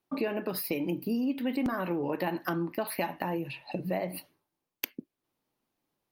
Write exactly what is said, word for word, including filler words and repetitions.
Swyddogion y bwthyn i gyd wedi marw o dan amgylchiadau rhyfedd.